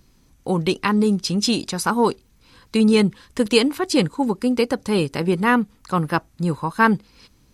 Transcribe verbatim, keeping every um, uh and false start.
ổn định an ninh chính trị cho xã hội. Tuy nhiên, thực tiễn phát triển khu vực kinh tế tập thể tại Việt Nam còn gặp nhiều khó khăn.